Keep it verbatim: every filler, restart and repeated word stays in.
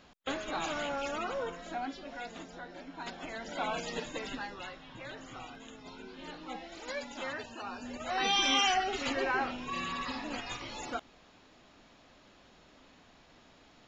So I went to the grocery store, couldn't find hair sauce, which saved my life. Hair sauce. Hair sauce. I couldn't figure it out.